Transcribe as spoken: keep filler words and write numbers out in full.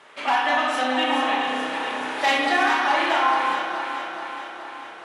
प्राध्यापक संदीप त्यांच्या आईला